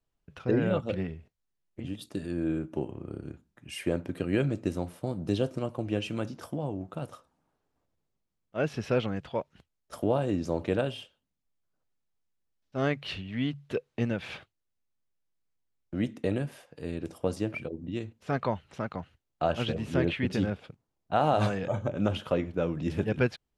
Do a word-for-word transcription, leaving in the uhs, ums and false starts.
Très, euh, D'ailleurs, puis les- oui. juste euh, pour, euh, je suis un peu curieux, mais tes enfants, déjà, t'en as combien? Tu m'as dit trois ou quatre? Ouais, c'est ça, j'en ai trois. Trois, et ils ont quel âge? Cinq, huit et neuf. Huit et neuf, et le troisième, tu l'as oublié. Cinq ans, cinq ans. Ah, Ah, je j'ai l'ai dit oublié, cinq, le huit et petit. neuf. Non, Ah, il n'y a, non, je croyais que tu as oublié. y a pas de